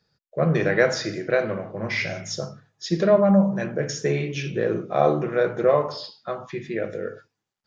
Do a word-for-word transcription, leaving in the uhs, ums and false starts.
Quando i ragazzi riprendono conoscenza, si trovano nel backstage del Al Red Rocks Amphitheatre.